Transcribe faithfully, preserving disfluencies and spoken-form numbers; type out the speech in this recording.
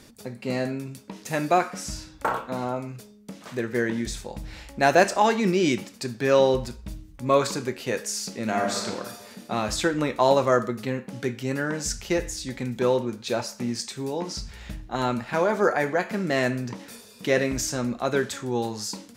Again, ten bucks. Um, they're very useful. Now that's all you need to build most of the kits in our store. Uh, certainly all of our begin beginners kits you can build with just these tools. Um, however, I recommend getting some other tools